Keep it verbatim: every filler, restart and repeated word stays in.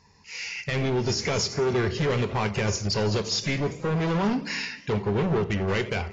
And we will discuss further here on the podcast until it's up to speed with Formula One. Don't go away, we'll be right back.